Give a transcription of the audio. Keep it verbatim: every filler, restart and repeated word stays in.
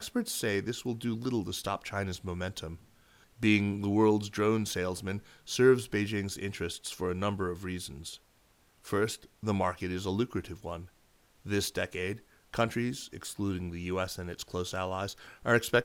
Experts say this will do little to stop China's momentum. Being the world's drone salesman serves Beijing's interests for a number of reasons. First, the market is a lucrative one. This decade, countries, excluding the U S and its close allies, are expected